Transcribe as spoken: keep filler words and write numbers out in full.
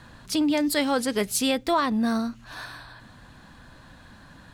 今天最后这个阶段呢，